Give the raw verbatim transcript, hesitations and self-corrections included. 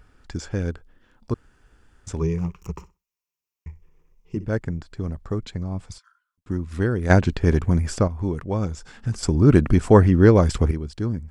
his head, looked easily out the door. He beckoned to an approaching officer, who grew very agitated when he saw who it was, and saluted before he realized what he was doing.